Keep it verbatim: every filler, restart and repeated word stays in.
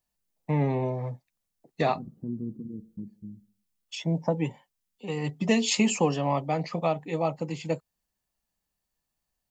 Hmm, ya Kendi odada yapmak. şimdi tabii e, bir de şey soracağım abi, ben çok ar- ev arkadaşıyla